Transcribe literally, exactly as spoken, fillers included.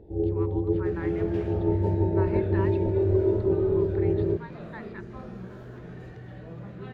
que o aluno vai lá e ele aprende. Na realidade, pouco do aprende não vai ficar.